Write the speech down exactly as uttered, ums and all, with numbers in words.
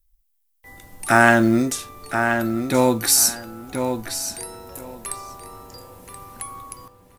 and and dogs dogs